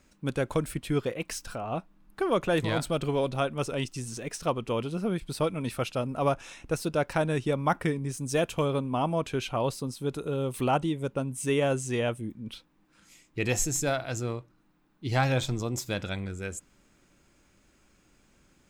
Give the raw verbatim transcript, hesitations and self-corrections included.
mit der Konfitüre Extra. Können wir gleich ja. mal uns mal drüber unterhalten, was eigentlich dieses Extra bedeutet. Das habe ich bis heute noch nicht verstanden. Aber dass du da keine hier Macke in diesen sehr teuren Marmortisch haust, sonst wird äh, Vladi wird dann sehr, sehr wütend. Ja, das ist ja, also, ich hatte ja schon sonst wer dran gesessen.